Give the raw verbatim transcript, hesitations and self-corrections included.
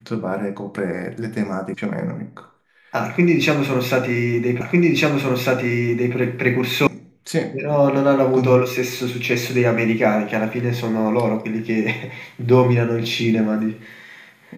pare copre le tematiche più o meno, ecco. Ah, quindi diciamo sono stati dei, quindi diciamo sono stati dei pre- precursori, Sì, però non hanno avuto lo com- stesso successo degli americani, che alla fine sono loro quelli che dominano il cinema. di-